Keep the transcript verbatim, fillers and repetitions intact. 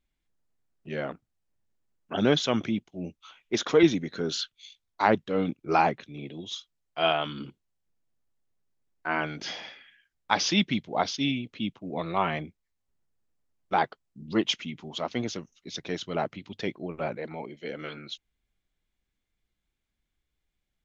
Yeah. I know some people, it's crazy because I don't like needles. Um, and I see people, I see people online, like rich people. So I think it's a it's a case where like people take all like their multivitamins